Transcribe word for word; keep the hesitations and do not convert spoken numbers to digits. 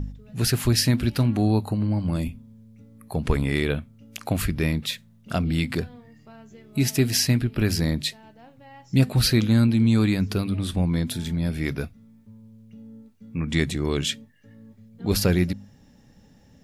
Você foi sempre tão boa como uma mãe, companheira, confidente, amiga, e esteve sempre presente, me aconselhando e me orientando nos momentos de minha vida. No dia de hoje, gostaria de